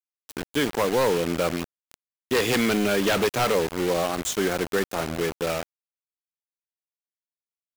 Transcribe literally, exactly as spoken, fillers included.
doing quite well, and um, yeah, him and uh, Yabe Taro, who uh, I'm sure you had a great time with. Uh,